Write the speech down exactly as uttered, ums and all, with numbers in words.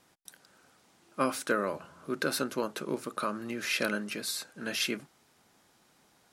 After all, who doesn't want to overcome new challenges and achieve